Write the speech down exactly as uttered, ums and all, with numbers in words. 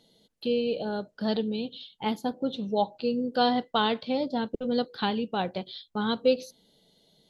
के अ, घर में ऐसा कुछ वॉकिंग का है पार्ट है जहाँ पे मतलब खाली पार्ट है, वहां पे एक